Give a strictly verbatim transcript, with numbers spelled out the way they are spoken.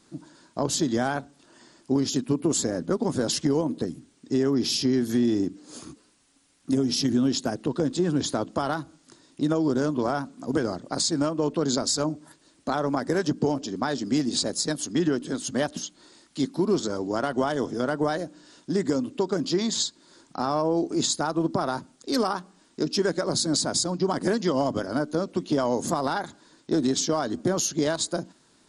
auxiliar o Instituto Cérebro. Eu confesso que ontem eu estive, eu estive no estado de Tocantins, no estado do Pará, inaugurando lá, ou melhor, assinando a autorização para uma grande ponte de mais de mil e setecentos, mil e oitocentos metros, que cruza o Araguaia, o rio Araguaia, ligando Tocantins ao estado do Pará. E lá eu tive aquela sensação de uma grande obra, né? Tanto que ao falar eu disse, olha, penso que esta